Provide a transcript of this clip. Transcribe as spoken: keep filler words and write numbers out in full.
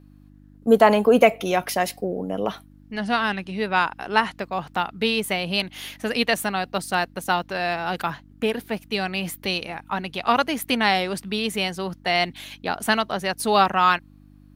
mitä niin kuin itsekin jaksaisi kuunnella. No se on ainakin hyvä lähtökohta biiseihin. Sä itse sanoit tuossa, että sä oot ä, aika perfektionisti ainakin artistina ja just biisien suhteen ja sanot asiat suoraan.